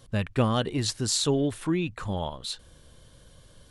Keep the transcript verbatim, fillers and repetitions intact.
that God is the sole free cause.